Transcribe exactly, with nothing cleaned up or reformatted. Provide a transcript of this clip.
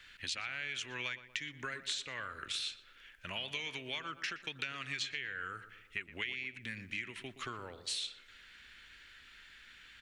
His eyes were like two bright stars, and although the water trickled down his hair, it waved in beautiful curls.